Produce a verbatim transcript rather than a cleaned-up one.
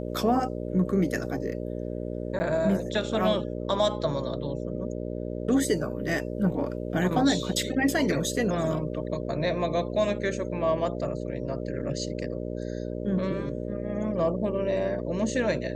皮むくみたいな感じで。えー、じゃあその余ったものはどうするの？どうしてんだろうね。なんか、あれかなり家畜内サインでもしてんのかな、うん、とかかね。まあ学校の給食も余ったらそれになってるらしいけど。うん、うん、うん、なるほどね。面白いね。